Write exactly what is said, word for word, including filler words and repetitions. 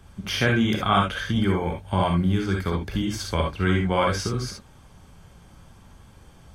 celli a trio or musical piece for three voices.